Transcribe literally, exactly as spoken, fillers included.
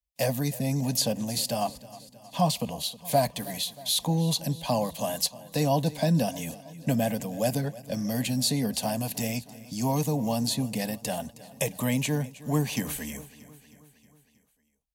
everything would suddenly stop. Hospitals, factories, schools, and power plants, they all depend on you. No matter the weather, emergency, or time of day, you're the ones who get it done. At Grainger, we're here for you.